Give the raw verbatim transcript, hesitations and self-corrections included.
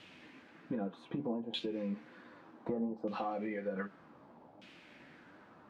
you know, just people interested in getting some hobby or that are